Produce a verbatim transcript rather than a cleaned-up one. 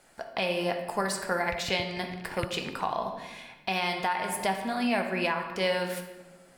a course correction coaching call. And that is definitely a reactive